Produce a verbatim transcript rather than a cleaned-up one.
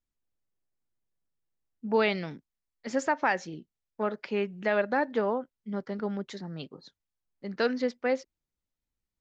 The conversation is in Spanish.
Bueno, eso está fácil, porque la verdad yo no tengo muchos amigos. Entonces, pues,